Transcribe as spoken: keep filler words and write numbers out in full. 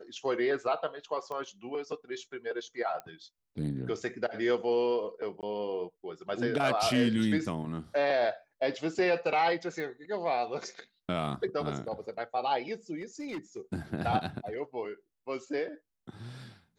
escolher exatamente quais são as duas ou três primeiras piadas. Entendi. Porque eu sei que dali eu vou... Eu vou coisa. Mas um é, gatilho, é difícil, então, né? É, é difícil você entrar e tipo assim, o que, que eu falo? Ah, então, você, ah. Não, você vai falar isso, isso e isso. Tá? Aí eu vou. Você...